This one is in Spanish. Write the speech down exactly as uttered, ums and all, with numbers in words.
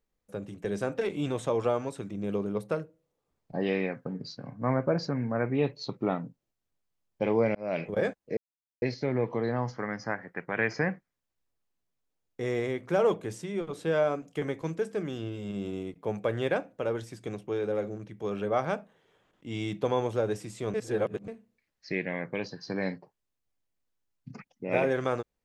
bastante interesante y nos ahorramos el dinero del hostal. Ay, ay, ay, buenísimo. No, me parece un maravilloso plan. Pero bueno, dale. ¿Ve? Eh, Esto lo coordinamos por mensaje, ¿te parece? Eh, claro que sí, o sea, que me conteste mi compañera para ver si es que nos puede dar algún tipo de rebaja y tomamos la decisión. ¿Será? Sí, no, me parece excelente. Dale, Dale. hermano.